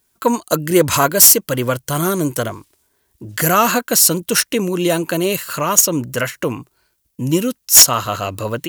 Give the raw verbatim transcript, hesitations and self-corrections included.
अस्माकम् अग्र्यभागस्य परिवर्तनानन्तरं ग्राहकसन्तुष्टिमूल्याङ्कने ह्रासं द्रष्टुं निरुत्साहः भवति।